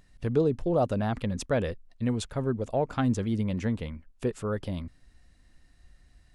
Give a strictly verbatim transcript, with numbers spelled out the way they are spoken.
So Billy pulled out the napkin and spread it, and it was covered with all kinds of eating and drinking, fit for a king.